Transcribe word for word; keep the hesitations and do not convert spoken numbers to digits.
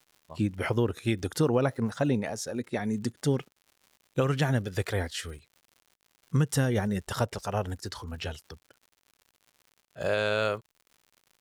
أكيد بحضورك أكيد دكتور، ولكن خليني أسألك يعني دكتور، لو رجعنا بالذكريات شوي، متى يعني اتخذت القرار أنك تدخل مجال الطب؟ أه